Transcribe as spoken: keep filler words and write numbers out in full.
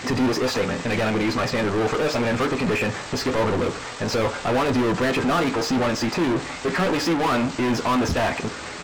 to do this if statement. And again, I'm going to use my standard rule for ifs. I'm going to invert the condition to skip over the loop. And so I want to do a branch of non-equal C one and C two, but currently C one is on the stack.